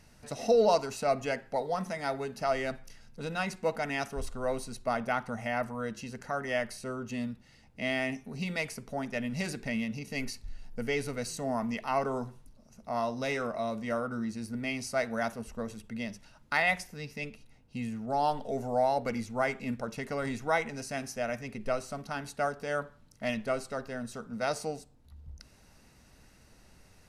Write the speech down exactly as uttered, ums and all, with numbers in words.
It's a whole other subject, but one thing I would tell you, there's a nice book on atherosclerosis by Doctor Haverich. He's a cardiac surgeon, and he makes the point that in his opinion, he thinks the vasa vasorum, the outer uh, layer of the arteries, is the main site where atherosclerosis begins. I actually think he's wrong overall, but he's right in particular. He's right in the sense that I think it does sometimes start there, and it does start there in certain vessels.